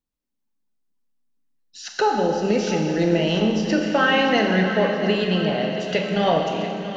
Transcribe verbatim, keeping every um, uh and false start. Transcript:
Scovel's mission remains to find and report leading-edge technology.